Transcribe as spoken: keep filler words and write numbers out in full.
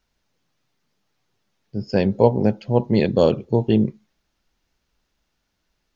The same book that taught me about Urim